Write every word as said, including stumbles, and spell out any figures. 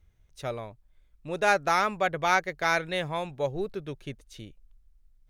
छलहुँ, मुदा दाम बढ़बाक कारणेँ हम बहुत दुखित छी।